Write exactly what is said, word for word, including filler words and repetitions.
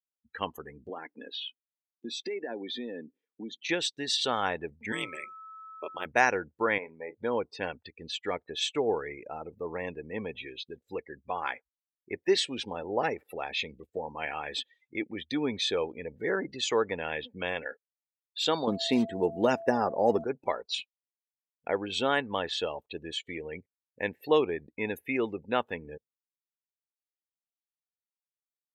comforting blackness. The state I was in was just this side of dreaming, but my battered brain made no attempt to construct a story out of the random images that flickered by. If this was my life flashing before my eyes, it was doing so in a very disorganized manner. Someone seemed to have left out all the good parts. I resigned myself to this feeling and floated in a field of nothingness.